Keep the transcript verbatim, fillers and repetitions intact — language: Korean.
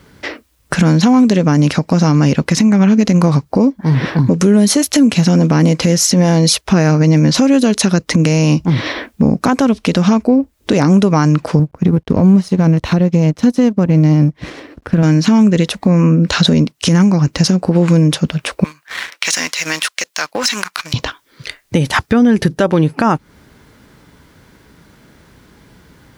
그런 상황들을 많이 겪어서 아마 이렇게 생각을 하게 된 것 같고 음, 음. 뭐 물론 시스템 개선은 많이 됐으면 싶어요. 왜냐면 서류 절차 같은 게 뭐 음. 까다롭기도 하고 또 양도 많고 그리고 또 업무 시간을 다르게 차지해버리는 그런 상황들이 조금 다소 있긴 한 것 같아서 그 부분 저도 조금 개선이 되면 좋겠다고 생각합니다. 네, 답변을 듣다 보니까